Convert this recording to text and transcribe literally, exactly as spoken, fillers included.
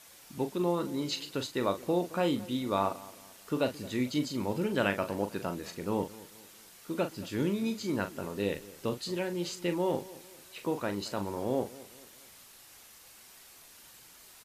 僕の認識としては公開日はくがつじゅういちにちに戻るんじゃないかと思ってたんですけど、くがつじゅうににちになったので、どちらにしても非公開にしたものを